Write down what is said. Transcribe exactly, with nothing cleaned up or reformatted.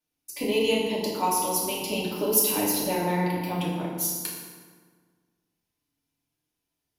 Canadian Pentecostals maintained close ties to their American counterparts.